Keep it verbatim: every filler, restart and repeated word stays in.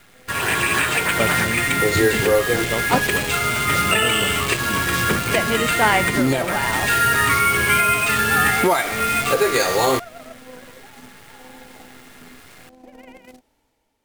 Was yours broken? Set hit aside for Never. a while. What? That took you a long